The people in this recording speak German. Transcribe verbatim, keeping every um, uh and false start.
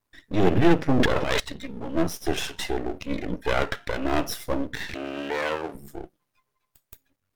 Ihren Höhepunkt erreichte die monastische Theologie im Werk Bernhards von Clairvaux.